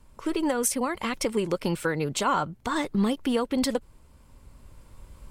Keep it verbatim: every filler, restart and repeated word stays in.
including those who aren't actively looking for a new job, but might be open to the